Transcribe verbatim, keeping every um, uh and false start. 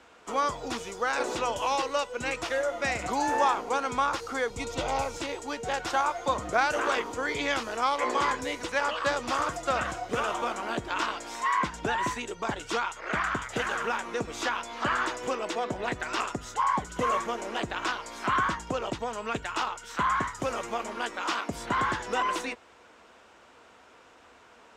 One Uzi, ride slow, all up in that caravan. Goo-wop, running my crib, get your ass hit with that chopper. By the way, free him and all of my niggas out there monster. Put up on them like the ops, let us see the body drop. Hit the block, then we shop. Pull up on them like the ops. Pull up on them like the ops. Pull up on them like the ops. Pull up on them like the ops. Let us see.